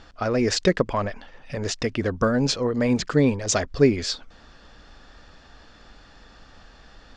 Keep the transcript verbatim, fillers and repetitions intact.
I lay a stick upon it, and the stick either burns or remains green as I please.